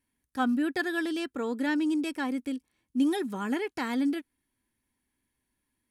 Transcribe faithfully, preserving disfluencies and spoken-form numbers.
കമ്പ്യൂട്ടറുകളിലെ പ്രോഗ്രാമിംഗിൻറെ കാര്യത്തിൽ നിങ്ങൾ വളരെ ടാലന്റഡ്